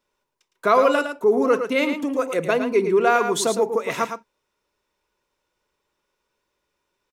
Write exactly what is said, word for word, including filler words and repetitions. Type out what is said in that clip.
Kaolack ko wuro tentungo e bange njulaagu sabu ko e hak